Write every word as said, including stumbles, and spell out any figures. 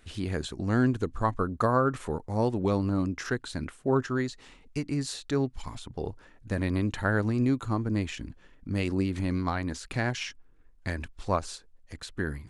He has learned the proper guard for all the well-known tricks and forgeries. It is still possible that an entirely new combination may leave him minus cash and plus experience.